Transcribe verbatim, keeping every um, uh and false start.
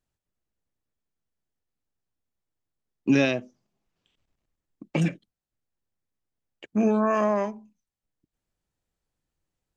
É.